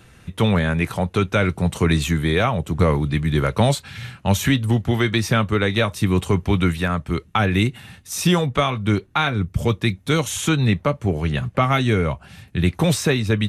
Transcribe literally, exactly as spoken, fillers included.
Et un écran total contre les U V A, en tout cas au début des vacances. Ensuite, vous pouvez baisser un peu la garde si votre peau devient un peu hâlée. Si on parle de hâle protecteur, ce n'est pas pour rien. Par ailleurs, les conseils habituels